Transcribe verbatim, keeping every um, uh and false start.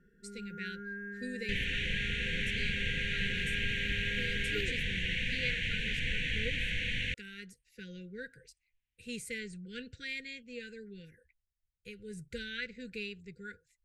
thing about who they God's fellow workers. He says one planted, the other watered. It was God who gave the growth.